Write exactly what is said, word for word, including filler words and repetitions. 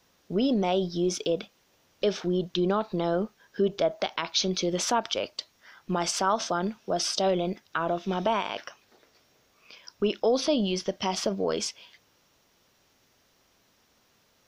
We may use it if we do not know who did the action to the subject. My cell phone was stolen out of my bag. We also use the passive voice